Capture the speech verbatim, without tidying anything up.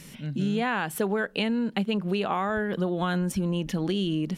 Mm-hmm. Yeah. So we're in, I think we are the ones who need to lead